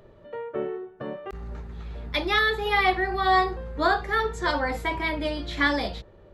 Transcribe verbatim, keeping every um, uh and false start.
안녕하세요 everyone! Welcome to our second day challenge.